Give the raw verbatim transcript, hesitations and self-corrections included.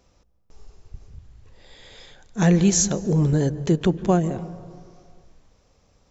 алиса умная ты тупая